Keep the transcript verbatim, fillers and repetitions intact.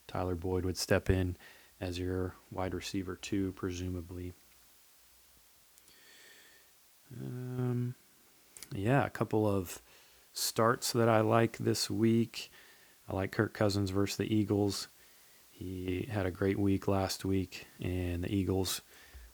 Tyler Boyd would step in as your wide receiver two, presumably. Um, yeah, a couple of starts that I like this week. I like Kirk Cousins versus the Eagles. He had a great week last week, and the Eagles